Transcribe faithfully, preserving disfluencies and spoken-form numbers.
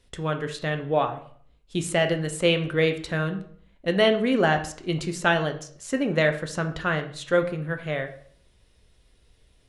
to understand why," he said in the same grave tone, and then relapsed into silence, sitting there for some time, stroking her hair.